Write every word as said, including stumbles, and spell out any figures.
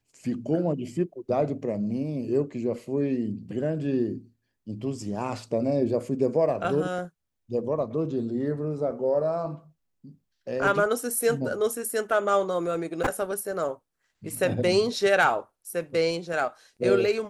Ficou uma dificuldade para mim, eu que já fui grande entusiasta, né? Já fui devorador, Aham. devorador de livros, agora é Ah, de... mas não se sinta, não se sinta mal, não, meu amigo. Não é só você, não. Isso é bem geral. Isso é bem geral. Eu leio